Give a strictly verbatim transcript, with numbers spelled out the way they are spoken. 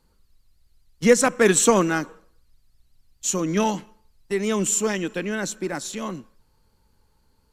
Y esa persona soñó, tenía un sueño, tenía una aspiración.